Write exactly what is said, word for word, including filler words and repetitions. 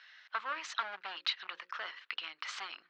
A voice on the beach under the cliff began to sing.